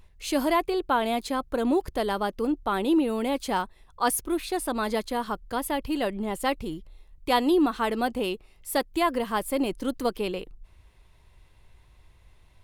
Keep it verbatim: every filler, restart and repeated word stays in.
शहरातील पाण्याच्या प्रमुख तलावातून पाणी मिळवण्याच्या अस्पृश्य समाजाच्या हक्कासाठी लढण्यासाठी त्यांनी महाडमध्ये सत्याग्रहाचे नेतृत्व केले.